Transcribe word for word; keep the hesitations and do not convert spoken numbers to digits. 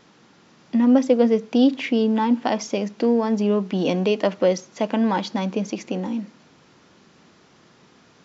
Number sequence IS T three nine five six two one Zero B and Date of birth IS Second March nineteen sixty nine